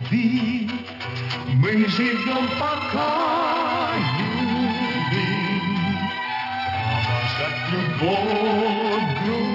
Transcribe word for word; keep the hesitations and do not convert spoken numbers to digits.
Мы живем пока любим, а ваша любовь